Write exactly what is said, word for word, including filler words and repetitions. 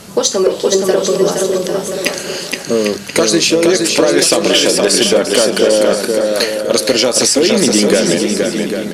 Вот что мы будем Каждый человек вправе сам решать для себя, как распоряжаться своими деньгами.